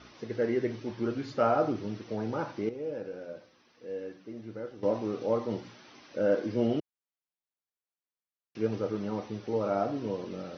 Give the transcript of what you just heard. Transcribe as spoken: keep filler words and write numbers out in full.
Secretaria da Agricultura do Estado, junto com a Emater, é, tem diversos órgãos, órgãos é, juntos. Tivemos a reunião aqui em Colorado, no, na,